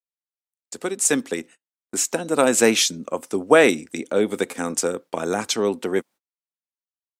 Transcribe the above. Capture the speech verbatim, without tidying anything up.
To put it simply, the standardization of the way the over-the-counter bilateral derivative